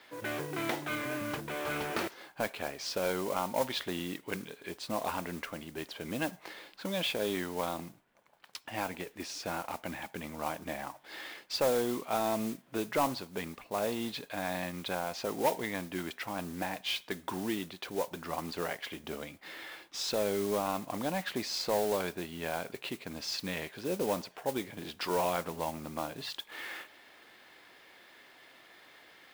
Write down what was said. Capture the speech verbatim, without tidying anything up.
Okay, so um, obviously when it's not one hundred twenty beats per minute, so I'm going to show you um, how to get this uh, up and happening right now. So um, the drums have been played, and uh, so what we're going to do is try and match the grid to what the drums are actually doing. So um, I'm going to actually solo the, uh, the kick and the snare, because they're the ones that are probably going to just drive along the most.